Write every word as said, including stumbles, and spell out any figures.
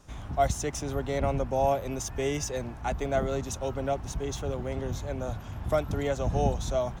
our sixes were getting on the ball in the space, and I think that really just opened up the space for the wingers and the front three as a whole. So